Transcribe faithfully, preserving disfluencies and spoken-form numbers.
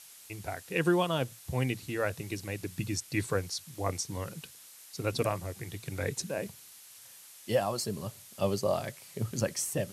impact. Everyone I've pointed here, I think, has made the biggest difference once learned. So that's what I'm hoping to convey today. Yeah, I was similar. I was like, it was like seven